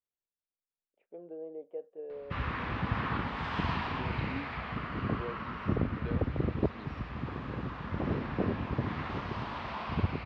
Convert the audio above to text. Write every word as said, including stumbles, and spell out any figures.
Tu peux me donner les quatre... Euh...